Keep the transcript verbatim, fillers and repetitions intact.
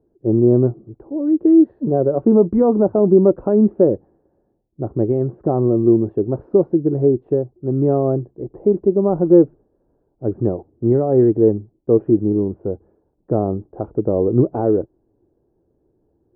Imliana, Tory Gate. Now, if we were biog nach an, we were kind fe. Nach me gain scandal and lunatic. Mach susig de leheche, na mian, e tilte go mach agif. Agus no, near Iriglin, dul feed me lunsa, gan tachta dala, nu ara.